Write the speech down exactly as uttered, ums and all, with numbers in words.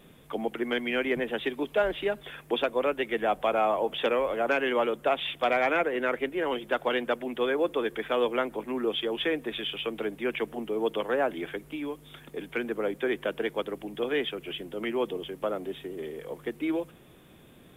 como primer minoría en esa circunstancia. Vos acordate que la, para observar, ganar el balotaje, para ganar en Argentina vos necesitas cuarenta puntos de voto, despejados, blancos, nulos y ausentes, esos son treinta y ocho puntos de voto real y efectivo. El Frente por la Victoria está a tres, cuatro puntos de eso, ochocientos mil votos lo separan de ese objetivo.